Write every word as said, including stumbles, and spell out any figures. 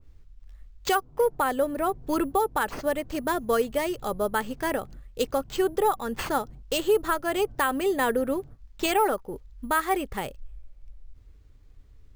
ଚକ୍କୁପାଲୋମର ପୂର୍ବ ପାର୍ଶ୍ୱରେ ଥିବା ବୈଗାଇ ଅବବାହିକାର ଏକ କ୍ଷୁଦ୍ର ଅଂଶ ଏହି ଭାଗରେ ତାମିଲନାଡୁରୁ କେରଳକୁ ବାହାରିଥାଏ ।